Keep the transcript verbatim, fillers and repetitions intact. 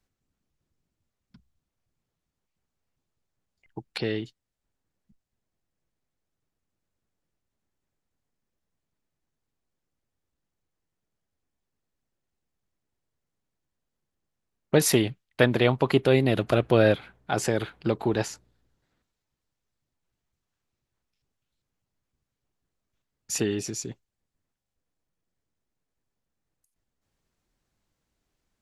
Ok. Pues sí, tendría un poquito de dinero para poder hacer locuras. Sí, sí, sí.